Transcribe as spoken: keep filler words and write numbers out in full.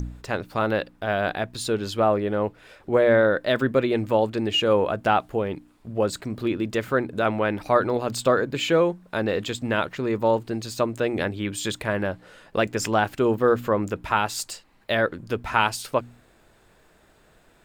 tenth Planet uh, episode as well, you know, where everybody involved in the show at that point was completely different than when Hartnell had started the show, and it just naturally evolved into something, and he was just kind of like this leftover from the past, er- the past fuck